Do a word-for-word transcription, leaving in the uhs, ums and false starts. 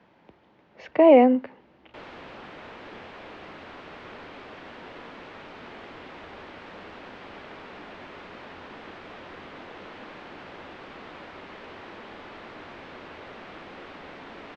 Skyeng.